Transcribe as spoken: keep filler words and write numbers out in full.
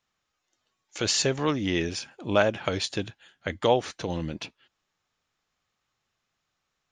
For several years, Ladd hosted a golf tournament.